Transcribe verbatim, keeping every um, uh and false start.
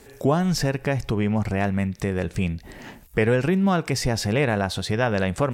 cuán cerca estuvimos realmente del fin. Pero el ritmo al que se acelera la sociedad de la información